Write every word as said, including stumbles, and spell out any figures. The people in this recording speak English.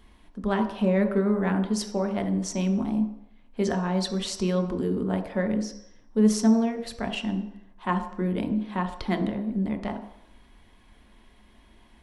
The black hair grew around his forehead in the same way. His eyes were steel blue like hers, with a similar expression, half brooding, half tender in their depth.